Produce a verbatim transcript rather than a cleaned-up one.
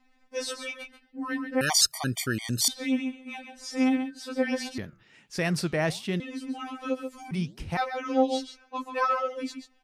This week, we're in the best country in Spain, San Sebastian. San Sebastian is one of the foodie capitals of not only